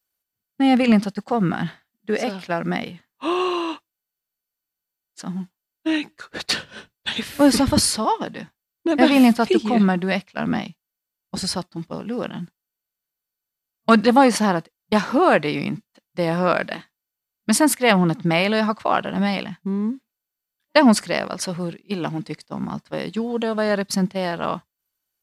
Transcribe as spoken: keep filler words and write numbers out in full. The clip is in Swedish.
Nej, jag vill inte att du kommer. Du så. Äcklar mig. Oh! Sa hon. Nej, gud. Nej, och jag sa, vad sa du? Nej, jag vill inte att du kommer, du äcklar mig. Och så satt hon på luren. Och det var ju så här att jag hörde ju inte det jag hörde. Men sen skrev hon ett mejl och jag har kvar det där mejlet. Mm. Där hon skrev alltså hur illa hon tyckte om allt vad jag gjorde och vad jag representerade. Och